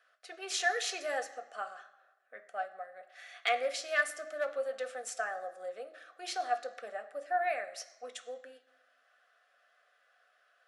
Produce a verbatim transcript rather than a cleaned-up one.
To be sure she does, Papa, replied Margaret, and if she has to put up with a different style of living, we shall have to put up with her airs, which will be